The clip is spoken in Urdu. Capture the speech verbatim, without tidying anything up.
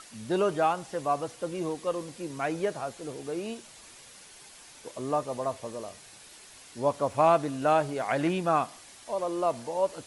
دل و جان سے وابستگی ہو کر ان کی معیت حاصل ہو گئی تو اللہ کا بڑا فضل ہے۔ وَكَفَى بِاللَّهِ عَلِيمًا، اور اللہ بہت